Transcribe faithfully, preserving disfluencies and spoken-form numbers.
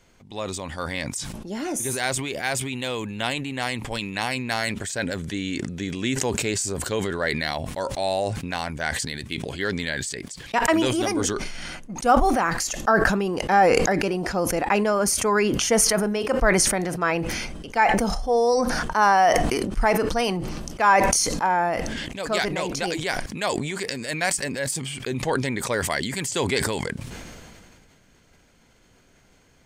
blood is on her hands. Yes. Because as we as we know, ninety-nine point nine nine percent of the, the lethal cases of COVID right now are all non-vaccinated people here in the United States. Yeah, I mean, those even numbers are double vaxxed are coming, uh, are getting COVID. I know a story just of a makeup artist friend of mine. Got the whole uh, private plane got uh, no, COVID nineteen. Yeah, no, no, yeah, no, you can, and that's and that's an important thing to clarify. You can still get COVID.